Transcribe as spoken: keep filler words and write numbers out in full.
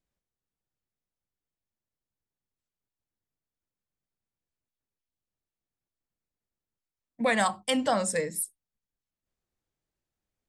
Bueno, entonces,